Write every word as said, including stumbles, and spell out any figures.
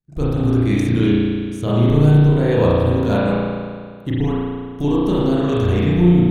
പത്തൊമ്പത് കേസുകളിൽ സമീപകാലത്തുണ്ടായ വർധനവ് കാരണം ഇപ്പോൾ പുറത്തിറങ്ങാനുള്ള ധൈര്യം പോലും